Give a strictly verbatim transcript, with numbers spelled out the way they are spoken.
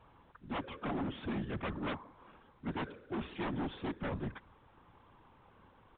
D'être cabossé, il n'y a pas de loi. Mais d'être aussi endossé par des